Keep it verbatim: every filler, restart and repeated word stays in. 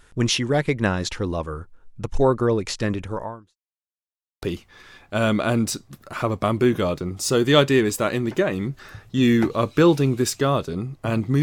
When she recognized her lover, the poor girl extended her arms. Um, and have a bamboo garden. So the idea is that in the game, you are building this garden and moving